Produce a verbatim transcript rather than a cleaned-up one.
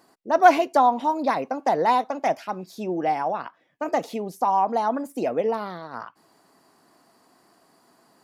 แล้วไปให้จองห้องใหญ่ตั้งแต่แรกตั้งแต่ทำคิวแล้วอะตั้งแต่คิวซ้อมแล้วมันเสียเวลา